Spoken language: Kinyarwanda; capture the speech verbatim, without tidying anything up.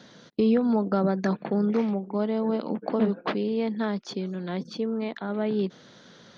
Iyo umugabo adakunda umugore we uko bikwiye nta kintu na kimwe aba yitayeho